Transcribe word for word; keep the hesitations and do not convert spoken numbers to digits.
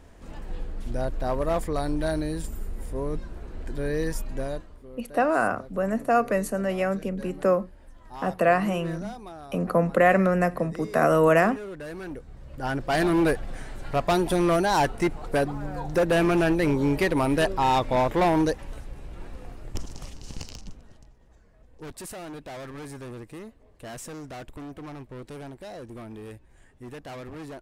The Tower of London is fortress that Estaba, bueno, estaba pensando ya un tiempito atrás en, en comprarme una computadora. దానిపైన ఉంది ప్రపంచంలోనే అతి పెద్ద diamond అంటే ఇంకేటి మందే ఆ కోటలో ఉంది. వచ్చేసామండి టవర్ బ్రిడ్జ్ దగ్గరికి. క్యాసిల్ దాటుకుంటూ మనం పోతే కనుక ఇదిగోండి ఇదే టవర్ బ్రిడ్జ్.